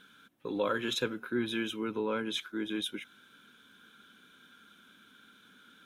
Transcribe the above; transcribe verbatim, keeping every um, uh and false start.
The largest type of cruisers were the largest cruisers, which